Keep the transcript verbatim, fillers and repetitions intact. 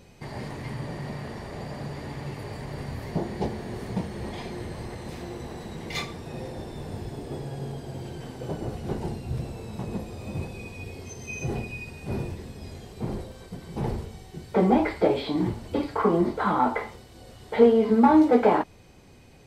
The next station is Queen's Park. Please mind the gap.